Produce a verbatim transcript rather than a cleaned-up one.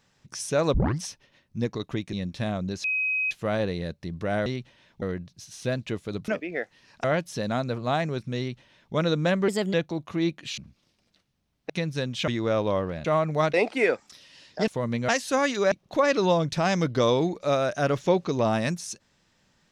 celebrates Nickel Creek in town this Friday at the Broward Center for the be here. Arts. And on the line with me, one of the members of Nickel Creek, and W L R N. Sean Watt. Thank you. Informing. I saw you at quite a long time ago uh, at a folk alliance.